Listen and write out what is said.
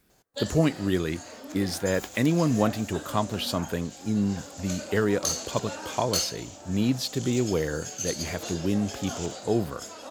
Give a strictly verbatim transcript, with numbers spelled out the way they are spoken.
The point really is that anyone wanting to accomplish something in the area of public policy needs to be aware that you have to win people over.